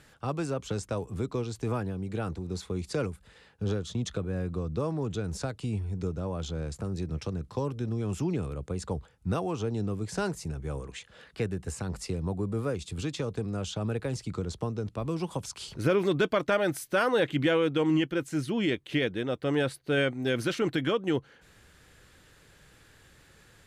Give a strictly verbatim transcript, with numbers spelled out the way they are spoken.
aby zaprzestał wykorzystywania migrantów do swoich celów. Rzeczniczka Białego Domu Jen Psaki dodała, że Stany Zjednoczone koordynują z Unią Europejską nałożenie nowych sankcji na Białoruś. Kiedy te sankcje mogłyby wejść w życie? O tym nasz amerykański korespondent Paweł Żuchowski. Zarówno Departament Stanu, jak i Biały Dom nie precyzuje kiedy, natomiast w zeszłym tygodniu